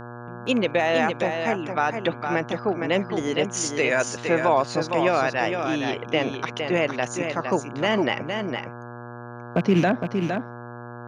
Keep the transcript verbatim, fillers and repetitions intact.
innebär, innebär att den själva, själva dokumentationen blir ett stöd för vad som ska göra i den aktuella situationen. Matilda, Matilda.